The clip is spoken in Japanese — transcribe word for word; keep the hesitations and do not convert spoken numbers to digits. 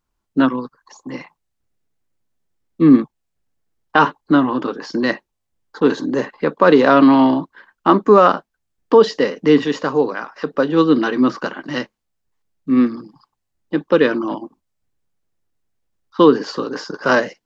なるほどですね。うん。あ、なるほどですね。そうですね。やっぱり、あの、アンプは通して練習した方が、やっぱり上手になりますからね。うん。やっぱり、あの、そうです、そうです。はい。